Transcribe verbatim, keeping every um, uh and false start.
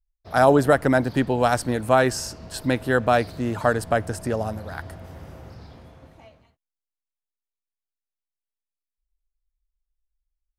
I always recommend to people who ask me advice, just make your bike the hardest bike to steal on the rack.